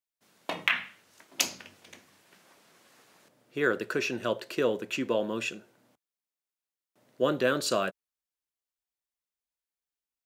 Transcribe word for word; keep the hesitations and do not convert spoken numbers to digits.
Here, the cushion helped kill the cue ball motion. One downside